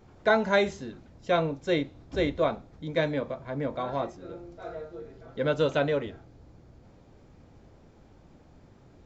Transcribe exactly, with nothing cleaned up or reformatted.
刚开始像这这一段应该没有还没有高画质的，有没有只有三六零？